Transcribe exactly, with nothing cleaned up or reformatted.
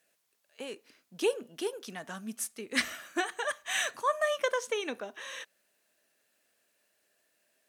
え、元元気な断蜜っていうこんな言い方していいのか。